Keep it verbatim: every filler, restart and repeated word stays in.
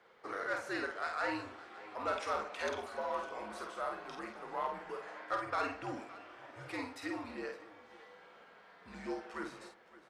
Like I said, I, I ain't, I'm not trying to camouflage the homosexuality, the rape, and the robbery, but everybody do it. You can't tell me that New York prisons